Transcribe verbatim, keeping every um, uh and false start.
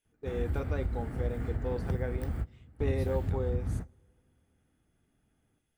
eh, trata de confiar en que todo salga bien, pero exacto. pues